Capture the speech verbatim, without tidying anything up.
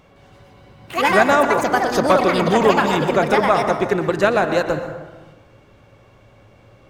Kenapa? Sepatutnya burung ini bukan terbang tapi kena berjalan di atas.